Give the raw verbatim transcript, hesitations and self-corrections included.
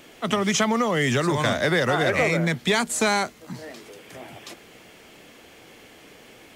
Ma te lo diciamo noi, Gianluca, Sono... è vero, è vero. È in piazza